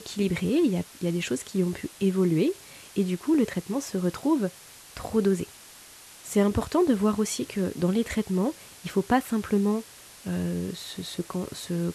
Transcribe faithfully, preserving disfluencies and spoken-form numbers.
équilibré, il y a, il y a des choses qui ont pu évoluer et du coup le traitement se retrouve trop dosé. C'est important de voir aussi que dans les traitements, il ne faut pas simplement euh, se, se, se